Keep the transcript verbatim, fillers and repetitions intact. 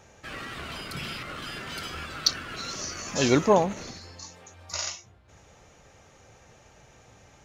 Ah, ils veulent pas, hein.